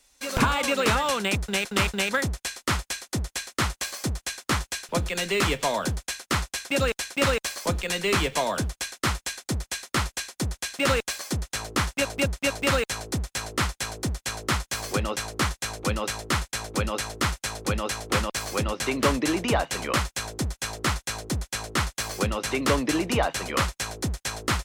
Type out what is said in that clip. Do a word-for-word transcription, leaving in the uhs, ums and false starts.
Hi, diddly ho, na na na neighbor. What can I do you for? Diddly, diddly. What can I do you for? Diddly, dip, dip, dip, diddly. Buenos, buenos, buenos, buenos, buenos, buenos ding dong diddly dia, señor. Buenos ding dong diddly dia, señor.